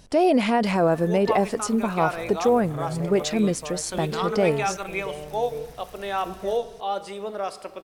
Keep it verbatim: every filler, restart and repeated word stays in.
Dane had, however, made efforts in behalf of the drawing room in which her mistress spent her days.